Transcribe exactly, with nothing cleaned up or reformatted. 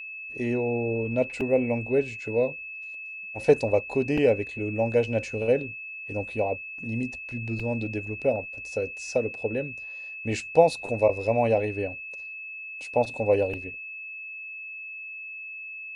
et au natural language, tu vois. En fait, on va coder avec le langage naturel, et donc il y aura limite plus besoin de développeurs. En fait, ça va être ça le problème. Mais je pense qu'on va vraiment y arriver, hein. Je pense qu'on va y arriver.